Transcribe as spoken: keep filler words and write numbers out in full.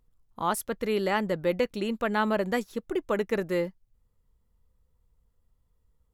ஆஸ்பத்திரியில அந்த பெட்ட கிளீன் பண்ணாம இருந்தா எப்படி படுக்கறது?